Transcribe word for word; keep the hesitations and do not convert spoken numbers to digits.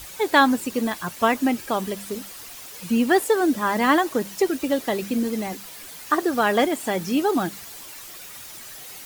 താമസിക്കുന്ന അപ്പാർട്ട്മെന്റ് കോംപ്ലക്സിൽ ദിവസവും ധാരാളം കൊച്ചുകുട്ടികൾ കളിക്കുന്നതിനാൽ അത് വളരെ സജീവമാണ്.